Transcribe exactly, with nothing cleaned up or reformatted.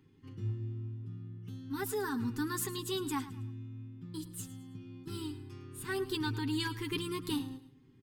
まずは元の隅神社。いち、に、さん基の鳥居をくぐり抜け、